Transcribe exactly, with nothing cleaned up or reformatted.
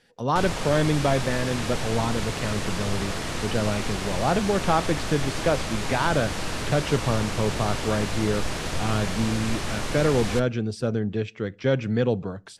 A lot of priming by Bannon, but a lot of accountability, which I like as well. A lot of more topics to discuss. We gotta touch upon Popak right here. Uh, the uh, federal judge in the Southern District, Judge Middlebrooks,